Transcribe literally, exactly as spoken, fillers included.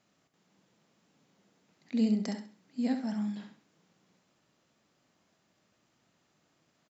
линда я ворона